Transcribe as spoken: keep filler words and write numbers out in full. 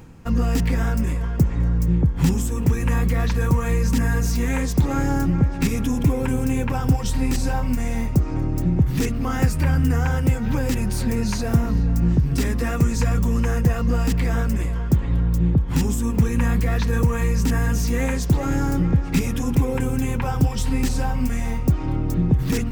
Облаками у судьбы на каждого из нас есть план, и тут горю не помочь слезами, ведь моя страна не вылит слезам. Где-то высоко над облаками у судьбы на каждого из нас есть план, и тут горю не помочь слезами.